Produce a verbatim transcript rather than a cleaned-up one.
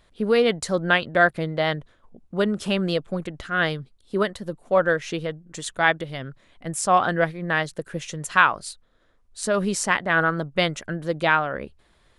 He waited till night darkened, and, when came the appointed time, he went to the quarter she had described to him, and saw and recognized the Christian's house. So he sat down on the bench under the gallery.